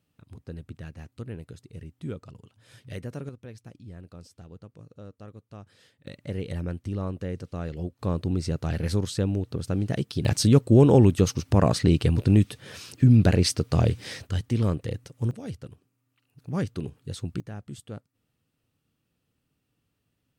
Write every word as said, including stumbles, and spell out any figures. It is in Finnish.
mutta ne pitää tehdä todennäköisesti eri työkaluilla. Ja ei tämä tarkoita pelkästään iän kanssa, tämä voi tapa, äh, tarkoittaa eri elämäntilanteita tai loukkaantumisia tai resurssien muuttamista tai mitä ikinä. Että se joku on ollut joskus paras liike, mutta nyt ympäristö tai, tai tilanteet on vaihtanut, vaihtunut ja sun pitää pystyä